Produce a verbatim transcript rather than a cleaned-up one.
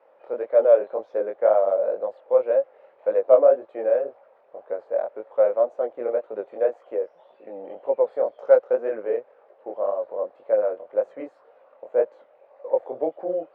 Entre des canaux, comme c'est le cas dans ce projet, il fallait pas mal de tunnels. Donc c'est à peu près vingt-cinq kilomètres de tunnels, ce qui est une, une proportion très très élevée pour un, pour un petit canal. Donc la Suisse, en fait, offre beaucoup